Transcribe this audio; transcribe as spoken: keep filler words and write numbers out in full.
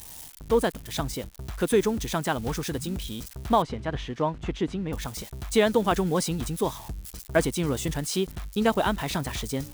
都在等着上线，可最终只上架了魔术师的金皮，冒险家的时装却至今没有上线。既然动画中模型已经做好，而且进入了宣传期，应该会安排上架时间。